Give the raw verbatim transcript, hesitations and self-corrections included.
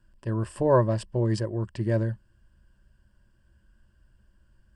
There were four of us boys that worked together.